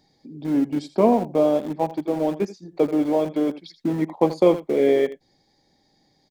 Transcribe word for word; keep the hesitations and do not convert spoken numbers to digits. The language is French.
du, du store, ben, ils vont te demander si tu as besoin de tout ce qui est Microsoft et